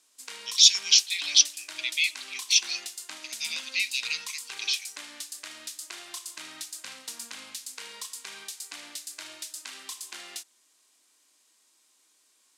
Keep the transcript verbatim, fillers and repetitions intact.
El seu estil és comprimit i obscur, però va gaudir de gran reputació.